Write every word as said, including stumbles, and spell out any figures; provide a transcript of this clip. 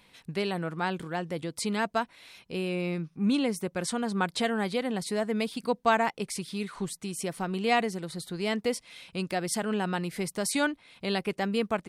de la Normal Rural de Ayotzinapa. Eh, miles de personas marcharon ayer en la Ciudad de México para exigir justicia. Familiares de los estudiantes encabezaron la manifestación en la que también participaron